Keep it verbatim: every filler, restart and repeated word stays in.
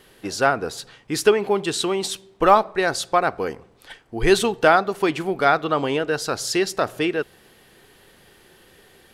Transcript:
estão em condições próprias para banho. O resultado foi divulgado na manhã desta sexta-feira.